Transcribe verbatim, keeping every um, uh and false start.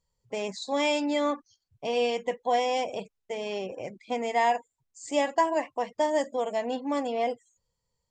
de sueño, eh, te puede este, generar ciertas respuestas de tu organismo a nivel